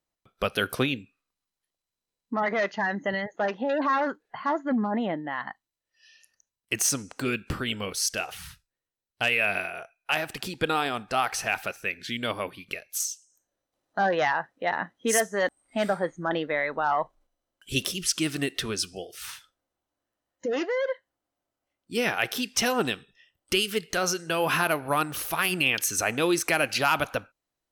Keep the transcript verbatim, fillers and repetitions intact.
but they're clean. Marco chimes in and is like, hey, how how's the money in that? It's some good primo stuff. I uh I have to keep an eye on Doc's half of things. You know how he gets. Oh yeah, yeah. He doesn't handle his money very well. He keeps giving it to his wolf. David? Yeah, I keep telling him. David doesn't know how to run finances. I know he's got a job at the